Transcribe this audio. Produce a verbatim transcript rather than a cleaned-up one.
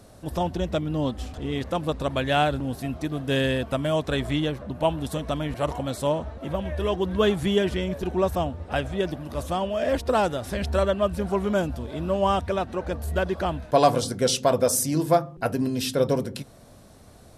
São trinta minutos e estamos a trabalhar no sentido de também outras vias. Do Palmo dos Sonhos também já começou e vamos ter logo duas vias em circulação. A via de comunicação é a estrada. Sem estrada não há desenvolvimento e não há aquela troca de cidade e campo. Palavras de Gaspar da Silva, administrador de